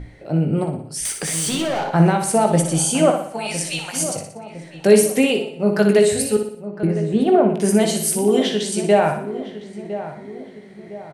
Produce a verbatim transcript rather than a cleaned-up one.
ну, сила, она в слабости, сила в уязвимости. То есть ты, ну, когда чувствуешь уязвимым, ты, значит, слышишь себя.